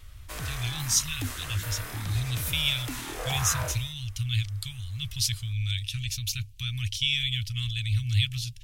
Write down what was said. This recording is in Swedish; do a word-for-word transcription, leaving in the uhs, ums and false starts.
Den är ansläpade för sig. Han är fel, går in centralt, han har helt galna positioner, kan liksom släppa markeringar utan anledning, hamnar helt plötsligt